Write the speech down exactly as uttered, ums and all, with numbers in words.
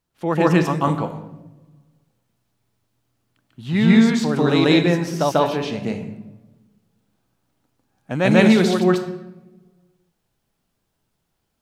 for his, for his uncle. uncle. Used for, for Laban's selfish gain. And then, and then he was forced, forced